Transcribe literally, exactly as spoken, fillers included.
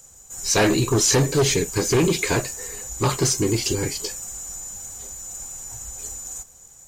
Seine egozentrische Persönlichkeit macht es mir nicht leicht.